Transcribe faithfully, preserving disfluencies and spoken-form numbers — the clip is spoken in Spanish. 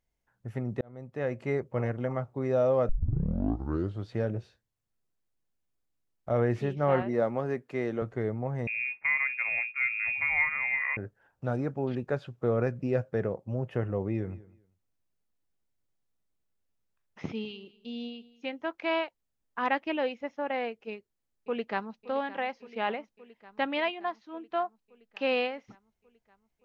Definitivamente hay que ponerle más cuidado a redes sociales. A veces Sí, nos ¿sabes? olvidamos de que lo que vemos en... Nadie publica sus peores días, pero muchos lo viven. Sí, y siento que ahora que lo dices sobre que publicamos todo en redes sociales, también hay un asunto que es